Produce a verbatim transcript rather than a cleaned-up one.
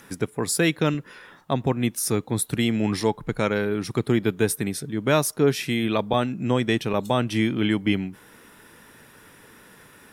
The Forsaken. Am pornit să construim un joc pe care jucătorii de Destiny să-l iubească și la Bun- noi de aici la Bungie îl iubim.